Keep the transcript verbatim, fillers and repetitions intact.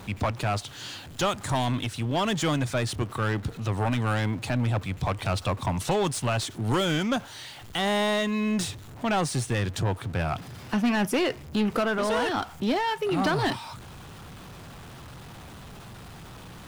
podcast dot com. If you want to join the Facebook group, The Ronnie Room, can we help you podcast.com forward slash room. And what else is there to talk about? I think that's it. You've got it is all it? out. Yeah, I think you've oh. done it.